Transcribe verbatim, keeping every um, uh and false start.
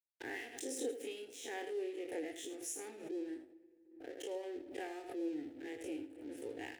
I have just a faint, shadowy recollection of some woman, a tall, dark woman, I think, before that.